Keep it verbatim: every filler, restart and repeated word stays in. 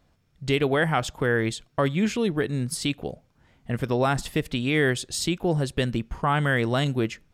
Data warehouse queries are usually written in S Q L, and for the last fifty years, S Q L has been the primary language